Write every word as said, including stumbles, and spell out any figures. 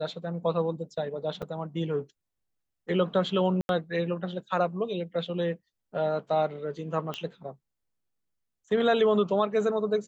যার সাথে আমি কথা বলতে চাই বা যার সাথে আমার ডিল হইতো, এই লোকটা আসলে অন্য এই লোকটা আসলে খারাপ লোক, এই লোকটা আসলে তার চিন্তা ভাবনা আসলে খারাপ। সিমিলারলি বন্ধু তোমার কেসের মতো দেখছি